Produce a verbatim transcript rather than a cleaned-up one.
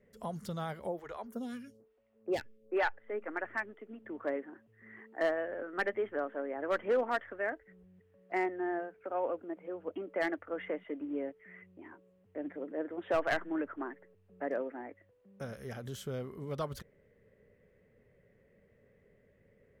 ambtenaar over de ambtenaren? Ja, ja, zeker. Maar dat ga ik natuurlijk niet toegeven. Uh, maar dat is wel zo, ja. Er wordt heel hard gewerkt. En uh, vooral ook met heel veel interne processen die... Uh, ja, we hebben, het, we hebben het onszelf erg moeilijk gemaakt bij de overheid. Uh, ja, dus uh, wat dat betreft...